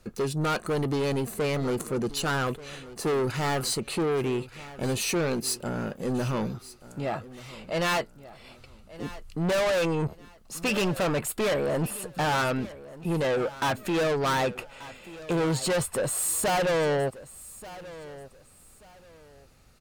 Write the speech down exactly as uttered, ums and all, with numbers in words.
There's not going to be any family for the child to have security and assurance uh, in the home. Yeah, and I, knowing, speaking from experience, um, you know, I feel like it is just a subtle